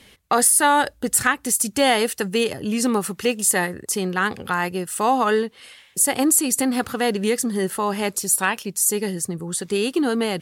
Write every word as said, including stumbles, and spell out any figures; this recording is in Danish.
Og så betragtes de derefter ved ligesom at forpligte sig til en lang række forhold, så anses den her private virksomhed for at have et tilstrækkeligt sikkerhedsniveau. Så det er ikke noget med, at